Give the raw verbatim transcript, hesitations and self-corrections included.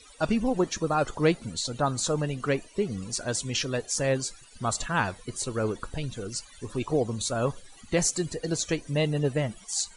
A people which without greatness have done so many great things, as Michelet says, must have its heroic painters, if we call them so, destined to illustrate men and events,